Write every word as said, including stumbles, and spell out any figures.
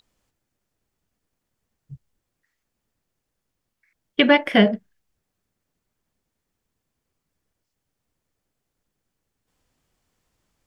Que bacana.